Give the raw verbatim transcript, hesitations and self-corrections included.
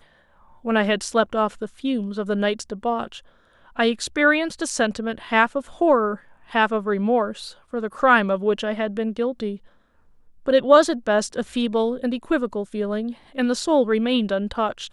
When I had slept off the fumes of the night's debauch, I experienced a sentiment half of horror, half of remorse, for the crime of which I had been guilty. But it was at best a feeble and equivocal feeling, and the soul remained untouched.